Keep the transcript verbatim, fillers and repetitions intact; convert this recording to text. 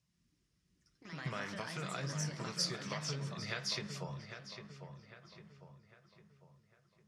Mein Waffeleisen produziert Waffeln in Herzchenform.